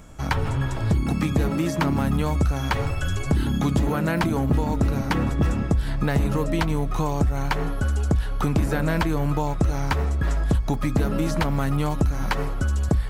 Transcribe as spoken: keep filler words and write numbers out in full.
kupiga biz na manyoka, kujuana ndio mboka, Nairobi ni ukora, kuingizana ndio mboka, kupiga biz na manyoka,